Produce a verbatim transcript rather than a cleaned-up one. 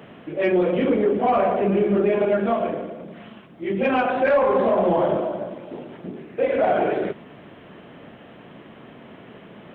and what you and your product can do for them and their company. You cannot sell to someone. Think about this.